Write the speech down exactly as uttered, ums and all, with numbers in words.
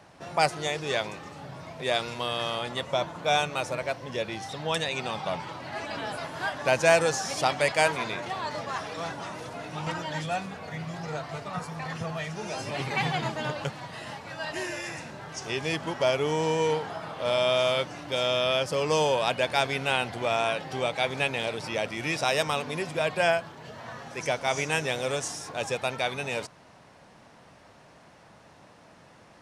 Pasnya itu yang yang menyebabkan masyarakat menjadi semuanya ingin nonton. Dan saya harus sampaikan ini. Menurut Dilan, rindu berat, berarti langsung rindu sama ibu nggak sih? Ini ibu baru eh, ke Solo, ada kawinan, dua, dua kawinan yang harus dihadiri. Saya malam ini juga ada tiga kawinan yang harus, hajatan kawinan yang harus